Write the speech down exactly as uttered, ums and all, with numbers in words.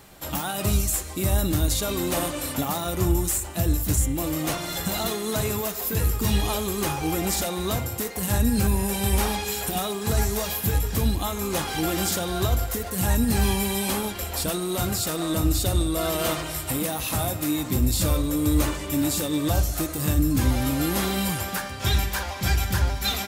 عريس يا ما شاء الله، العروس ألف اسم الله، الله يوفقكم الله وإن شاء الله بتتهنوا، الله يوفقكم الله وإن شاء الله بتتهنوا، إن شاء الله إن شاء الله إن شاء الله يا حبيبي، إن شاء الله إن شاء الله بتتهنوا.